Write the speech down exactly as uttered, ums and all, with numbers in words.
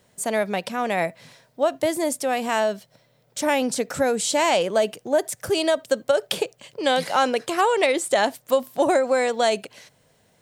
center of my counter. What business do I have trying to crochet? Like, let's clean up the book nook on the counter stuff before we're like